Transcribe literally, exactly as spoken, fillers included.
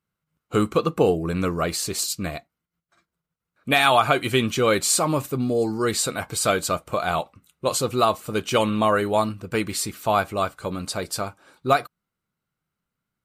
Who put the ball in the racist's net? Now, I hope you've enjoyed some of the more recent episodes I've put out. Lots of love for the John Murray one, the B B C Five Live commentator. Like